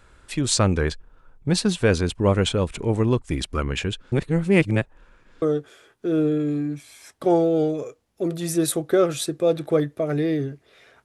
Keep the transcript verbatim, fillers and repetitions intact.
few Sundays, Missus Vezes brought herself to overlook these blemishes. Euh, euh, quand on me disait son cœur, je sais pas de quoi il parlait.